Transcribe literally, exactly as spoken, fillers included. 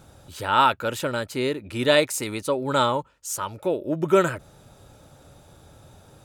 ह्या आकर्शणाचेर गिरायक सेवेचो उणाव सामको उबगण हाडटा.